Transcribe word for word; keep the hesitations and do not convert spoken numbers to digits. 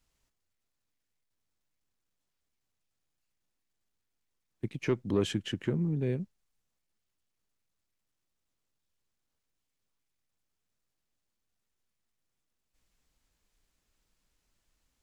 Peki çok bulaşık çıkıyor mu öyle ya?